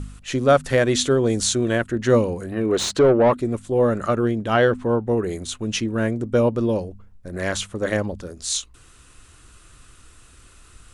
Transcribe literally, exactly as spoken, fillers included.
She left Hattie Sterling soon after Joe, and he was still walking the floor and uttering dire forebodings when she rang the bell below and asked for the Hamiltons.